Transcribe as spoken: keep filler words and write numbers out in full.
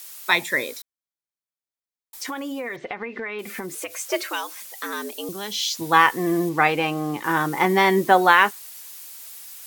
by trade? twenty years, every grade from sixth to twelfth, um, English, Latin, writing. Um, and then the last